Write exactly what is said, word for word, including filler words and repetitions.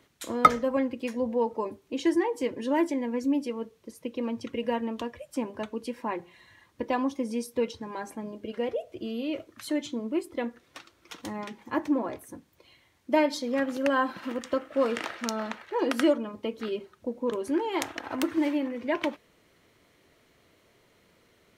э, довольно-таки глубокую. Еще, знаете, желательно возьмите вот с таким антипригарным покрытием, как у Тефаль, потому что здесь точно масло не пригорит и все очень быстро э, отмоется. Дальше я взяла вот такой, э, ну, зерна вот такие кукурузные, обыкновенные для пуп.